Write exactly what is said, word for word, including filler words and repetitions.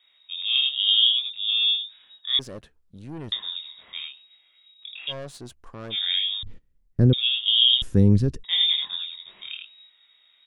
is at unity is prime and things at